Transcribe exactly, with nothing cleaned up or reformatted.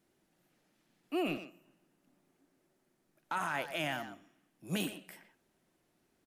Mm. I am meek.